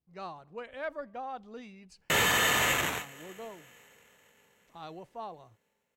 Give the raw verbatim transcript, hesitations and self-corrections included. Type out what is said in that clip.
God. Wherever God leads, I will go. I will follow.